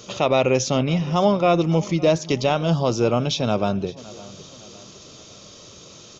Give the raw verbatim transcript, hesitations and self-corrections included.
خبررسانی همانقدر مفید است که جمع حاضران شنونده.